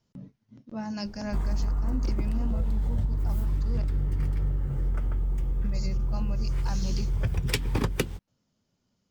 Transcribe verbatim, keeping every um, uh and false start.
Banagaragaje kandi bimwe mu bihugu abaturage bemererwa muri Amerika